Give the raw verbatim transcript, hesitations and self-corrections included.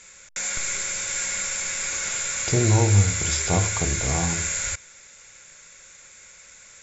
ты новая приставка да